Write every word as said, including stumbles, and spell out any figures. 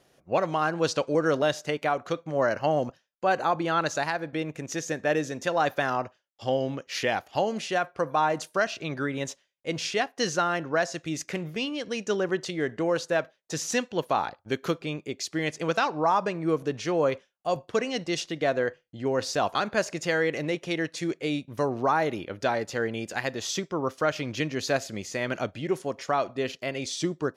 One of mine was to order less takeout, cook more at home. But I'll be honest, I haven't been consistent. That is until I found Home Chef. Home Chef provides fresh ingredients and chef-designed recipes conveniently delivered to your doorstep to simplify the cooking experience and without robbing you of the joy of putting a dish together yourself. I'm pescatarian, and they cater to a variety of dietary needs. I had this super refreshing ginger sesame salmon, a beautiful trout dish, and a super